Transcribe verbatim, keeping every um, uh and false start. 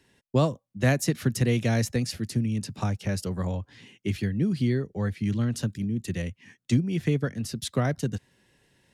Well, that's it for today, guys. Thanks for tuning into Podcast Overhaul. If you're new here or if you learned something new today, do me a favor and subscribe to the